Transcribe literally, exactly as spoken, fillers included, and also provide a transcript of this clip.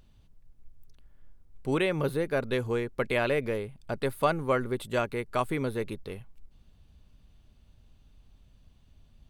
ਪੂਰੇ ਮਜ਼ੇ ਕਰਦੇ ਹੋਏ ਪਟਿਆਲੇ ਗਏ ਅਤੇ ਫਨ ਵਰਲਡ ਵਿੱਚ ਜਾ ਕੇ ਕਾਫ਼ੀ ਮਜ਼ੇ ਕੀਤੇ।